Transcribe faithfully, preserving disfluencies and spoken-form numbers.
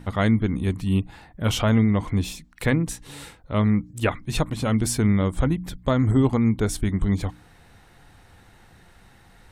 rein, wenn ihr die Erscheinung noch nicht kennt. Ähm, ja, ich habe mich ein bisschen äh, verliebt beim Hören, deswegen bringe ich auch